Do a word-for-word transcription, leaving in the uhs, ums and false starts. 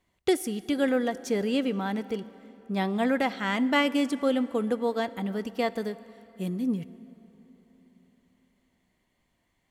എട്ട് സീറ്റുകളുള്ള ചെറിയ വിമാനത്തിൽ ഞങ്ങളുടെ ഹാൻഡ് ബാഗേജ് പോലും കൊണ്ടുപോകാൻ അനുവദിക്കാത്തത് എന്നെ ഞെട്ടി.